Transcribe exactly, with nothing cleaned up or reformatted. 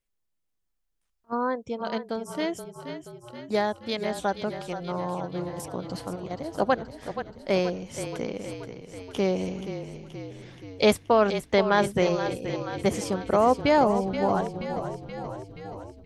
Ah, entiendo. Entonces, ya tienes rato que no vives con tus familiares. O bueno, este, que es por temas de decisión propia o hubo algo.